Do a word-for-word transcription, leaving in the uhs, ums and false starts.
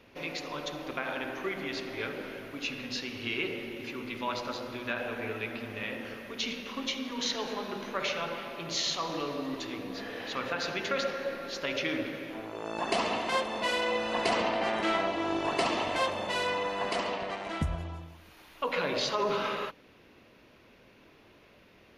Next, I talked about in a previous video, which you can see here. If your device doesn't do that, there'll be a link in there, which is putting yourself under pressure in solo routines. So if that's of interest, stay tuned. Okay, so